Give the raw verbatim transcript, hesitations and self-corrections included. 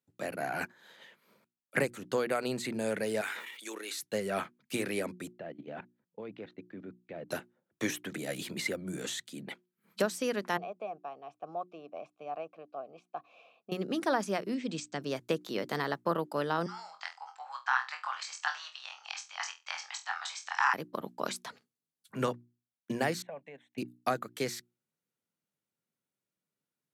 perää. Rekrytoidaan insinöörejä, juristeja, kirjanpitäjiä, oikeasti kyvykkäitä, pystyviä ihmisiä myöskin. Jos siirrytään eteenpäin näistä motiiveista ja rekrytoinnista, niin minkälaisia yhdistäviä tekijöitä näillä porukoilla on muuten, kun puhutaan rikollisista liivijengeistä ja sitten esimerkiksi tämmöisistä ääriporukoista? No, näissä on tietysti aika kes...